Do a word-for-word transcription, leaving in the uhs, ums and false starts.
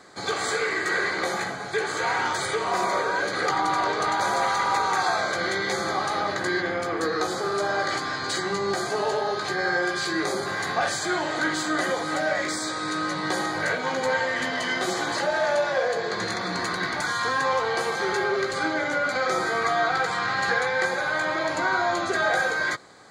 I still picture your face and the way you used to take roses in a glass. Get out of the world, Dad.